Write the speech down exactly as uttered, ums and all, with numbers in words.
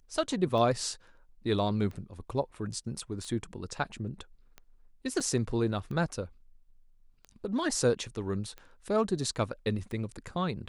Such a device, the alarm movement of a clock for instance with a suitable attachment, is a simple enough matter. But my search of the rooms failed to discover anything of the kind.